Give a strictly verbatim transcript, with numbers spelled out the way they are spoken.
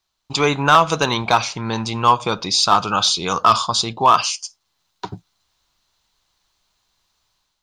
dweud na fydden ni'n gallu mynd i nofio dydd Sadwrn ar Sul achos ei gwallt.